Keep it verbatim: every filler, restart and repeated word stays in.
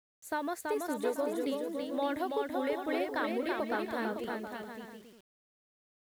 ସମସ୍ତେ ସୁଯୋଗ ମଢ଼କୁ ପୁଳେ ପୁଳେ କାମୁଡ଼ି ପକାଉଥାନ୍ତି।